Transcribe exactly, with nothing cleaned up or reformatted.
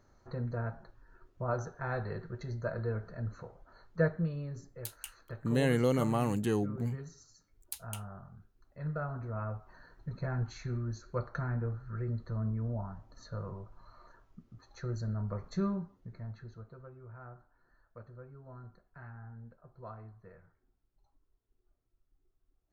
item that was added, which is the alert info. That means if the code is through this um, inbound route, you can choose what kind of ringtone you want. So choose a number two, you can choose whatever you have, whatever you want, and apply it there.